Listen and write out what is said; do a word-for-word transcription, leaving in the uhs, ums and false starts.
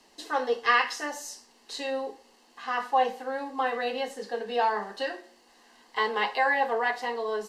From the axis to halfway through my radius is going to be R over two, and my area of a rectangle is